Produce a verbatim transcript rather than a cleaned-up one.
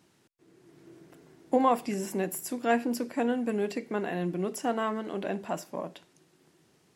Um auf dieses Netz zugreifen zu können, benötigt man einen Benutzernamen und ein Passwort.